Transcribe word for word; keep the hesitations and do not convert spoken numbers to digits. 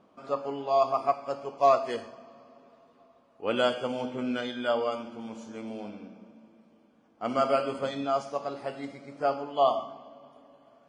اتقوا الله حق تقاته ولا تموتن إلا وأنتم مسلمون. أما بعد، فإن أصدق الحديث كتاب الله،